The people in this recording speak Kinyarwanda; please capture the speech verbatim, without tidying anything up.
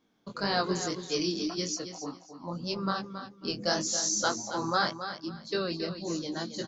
Mukayabuzeteri igeze ku Muhima igasakuma ibyo yahuye nabyo